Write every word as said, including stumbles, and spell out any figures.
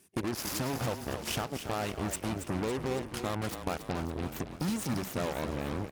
It is so helpful. Shopify is a global commerce platform that makes it easy to sell online